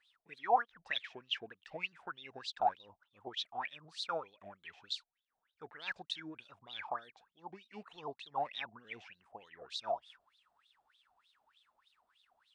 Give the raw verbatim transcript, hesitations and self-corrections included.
With your protections from obtained for me this title, of which I am so ambitious, the gratitude of my heart will be equal to my admiration for yourself.